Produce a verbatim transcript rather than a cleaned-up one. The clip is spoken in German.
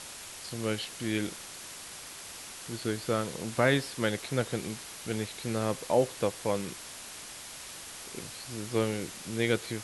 zum Beispiel, wie soll ich sagen, weiß, meine Kinder könnten, wenn ich Kinder habe, auch davon, sollen negative